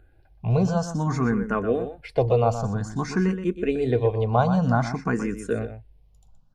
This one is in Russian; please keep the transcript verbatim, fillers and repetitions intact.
Мы заслуживаем того, чтобы нас выслушали и приняли во внимание нашу позицию.